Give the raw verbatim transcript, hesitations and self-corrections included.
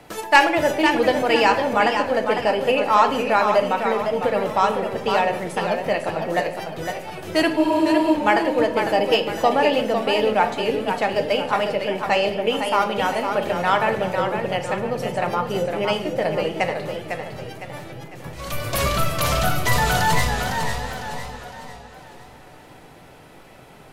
தமிழகத்தில் முதன்முறையாக மணக்குளத்திற்கு அருகே ஆதி திராவிடர் மகளிர் கூட்டுறவு பால் உற்பத்தியாளர்கள் சங்கம் திறக்கப்பட்டுள்ளது. திருப்பூர் மணக்குளத்திற்கு அருகே கொமரலிங்கம் பேரூராட்சியில் இச்சங்கத்தை அமைச்சர்கள் கயல்விழி, சாமிநாதன் மற்றும் நாடாளுமன்ற உறுப்பினர் சண்முகசுந்தரம் ஆகியோர் இணைந்து திறந்து வைத்தனர்.